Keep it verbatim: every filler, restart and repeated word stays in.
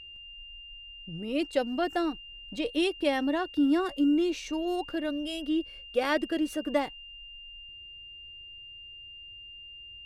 में चंभत आं जे एह् कैमरा कि'यां इन्ने शोख रंगें गी कैद करी सकदा ऐ!